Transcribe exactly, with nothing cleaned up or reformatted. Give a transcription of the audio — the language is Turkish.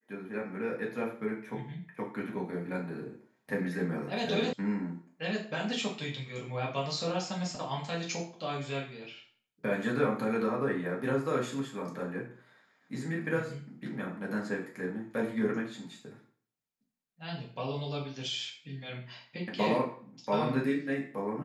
diyordu falan böyle. Etraf böyle Hı çok hı. çok kötü kokuyor falan dedi. Temizlemiyorlar. Evet öyle. Hmm. Evet ben de çok duydum yorumu ya. Bana sorarsan mesela Antalya çok daha güzel bir yer. Bence de Antalya daha da iyi ya. Biraz daha ışıl ışıl Antalya. İzmir Hı biraz hı. bilmiyorum neden sevdiklerini. Belki görmek için işte. Yani balon olabilir. Bilmiyorum. E, Peki balon balon em, dediğin ne? Balon